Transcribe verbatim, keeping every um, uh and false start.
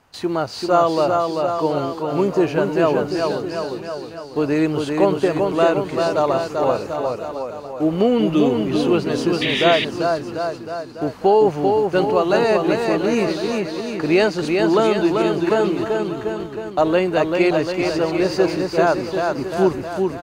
Se uma sala com muitas janelas, poderíamos contemplar o que está lá fora. O mundo e suas necessidades, o povo tanto alegre e feliz, crianças pulando e brincando, além daqueles que são necessitados e por